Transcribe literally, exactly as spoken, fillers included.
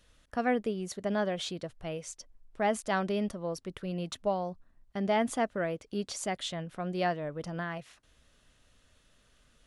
Cover these with another sheet of paste. Press down the intervals between each ball, and then separate each section from the other with a knife.